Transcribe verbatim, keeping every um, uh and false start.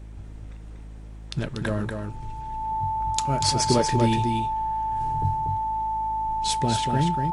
in that regard. regard. Alright, so let's go back to the splash screen.